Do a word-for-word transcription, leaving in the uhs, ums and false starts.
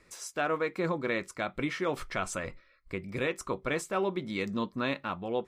Z starovekého Grécka prišiel v čase, keď Grécko prestalo byť jednotné a bolo